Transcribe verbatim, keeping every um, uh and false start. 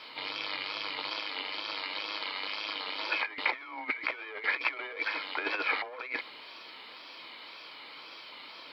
Security X, this is forty.